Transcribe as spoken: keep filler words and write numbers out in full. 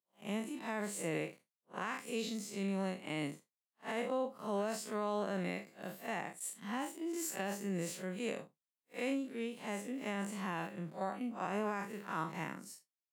antiparasitic, lactation stimulant, and hypocholesterolemia effects has been discussed in this review. Fenugreek has been found to have important bioactive compounds